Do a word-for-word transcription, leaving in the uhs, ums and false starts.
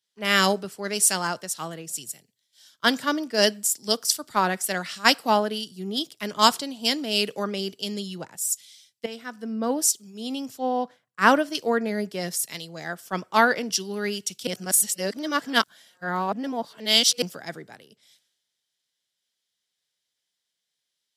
now before they sell out this holiday season. Uncommon Goods looks for products that are high quality, unique, and often handmade or made in the U S. They have the most meaningful, out-of-the-ordinary gifts anywhere, from art and jewelry to kids for everybody.